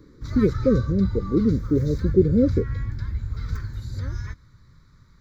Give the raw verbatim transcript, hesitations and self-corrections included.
She was so handsome, we didn't see how she could help it.